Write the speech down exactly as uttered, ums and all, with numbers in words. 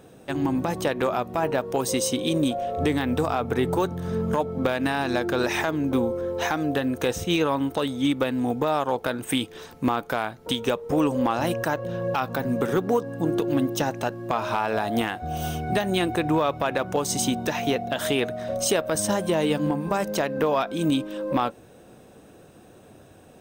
yang membaca doa pada posisi ini dengan doa berikut, Rabbana lakal hamdu hamdan katsiran thayyiban mubarakan fih, maka tiga puluh malaikat akan berebut untuk mencatat pahalanya. Dan yang kedua, pada posisi tahiyat akhir, siapa saja yang membaca doa ini maka